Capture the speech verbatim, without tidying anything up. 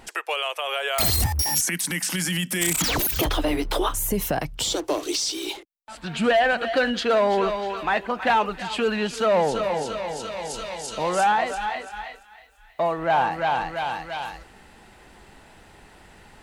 Tu peux pas l'entendre ailleurs. C'est une exclusivité. quatre-vingt-huit trois, c'est fac. Ça part ici. The dread of the control. Michael Campbell to thrill your soul. All right? All right. All right.